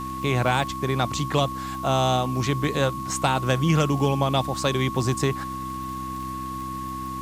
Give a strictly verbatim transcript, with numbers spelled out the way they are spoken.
hráč, který například uh, může by, uh, stát ve výhledu golmana v offsideové pozici.